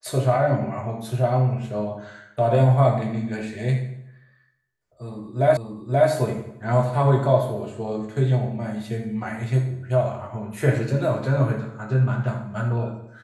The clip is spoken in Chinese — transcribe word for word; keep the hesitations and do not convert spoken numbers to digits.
测试任务，然后测试任务的时候打电话给那个谁，Leslie，然后他会告诉我说，推荐我卖一些买一些股票，然后确实真的真的会涨，还真蛮涨蛮多的。